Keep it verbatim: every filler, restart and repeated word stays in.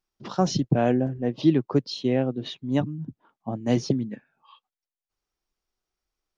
Principale, la ville côtière de Smyrne en Asie Mineure.